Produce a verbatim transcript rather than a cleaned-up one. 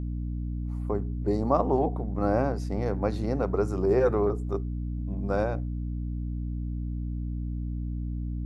Foi bem maluco, né, assim, imagina brasileiro, né.